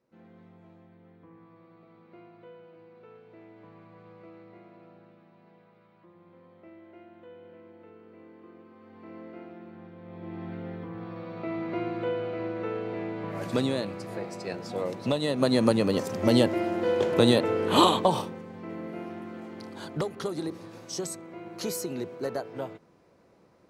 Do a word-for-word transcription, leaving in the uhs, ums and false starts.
Menyuan. Fixed, yeah, so Menyuan, menyuan, menyuan, menyuan, menyuan, menyuan. Oh, don't close your lip. Just kissing lip like that. No.